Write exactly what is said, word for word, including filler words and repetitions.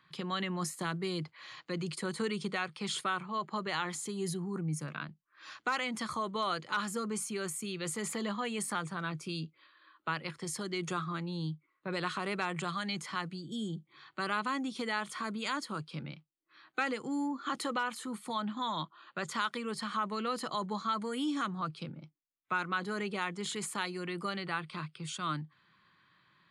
حاکمان مستبد و دیکتاتوری که در کشورها پا به عرصه ظهور می‌ذارن، بر انتخابات، احزاب سیاسی و سلسله‌های سلطنتی، بر اقتصاد جهانی و بالاخره بر جهان طبیعی و روندی که در طبیعت حاکمه. بله، او حتی بر طوفان‌ها و تغییر و تحولات آب و هوایی هم حاکمه، بر مدار گردش سیارگان در کهکشان